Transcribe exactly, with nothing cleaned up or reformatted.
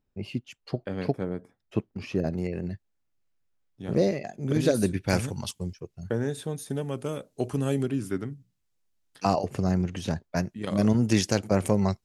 E, Hiç çok Evet, çok evet. tutmuş yani yerini. Ya Ve ben en, güzel de bir Hı hı. performans koymuş ortaya. Ben en son sinemada Oppenheimer'ı izledim. Aa, Oppenheimer güzel. Ben ben Ya onun dijital performans